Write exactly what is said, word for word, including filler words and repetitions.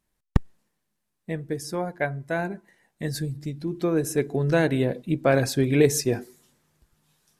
Empezó a cantar en su instituto de secundaria y para su iglesia.